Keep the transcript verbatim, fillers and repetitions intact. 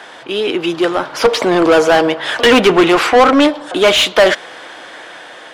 и видела собственными глазами. Люди были в форме. Я считаю,